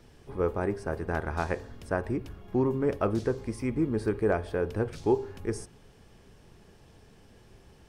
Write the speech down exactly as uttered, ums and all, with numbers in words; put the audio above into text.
व्यापारिक साझेदार रहा है। साथ ही पूर्व में अभी तक किसी भी मिस्र के राष्ट्राध्यक्ष को इस